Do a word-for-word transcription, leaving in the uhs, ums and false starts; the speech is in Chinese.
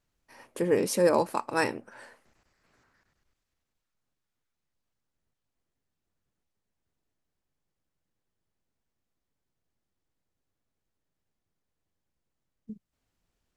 就是逍遥法外嘛。